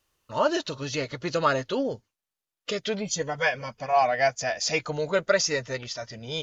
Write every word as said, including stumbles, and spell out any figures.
Ma ho detto così, hai capito male tu? Che tu dici, vabbè, ma però ragazzi, eh, sei comunque il presidente degli Stati Uniti.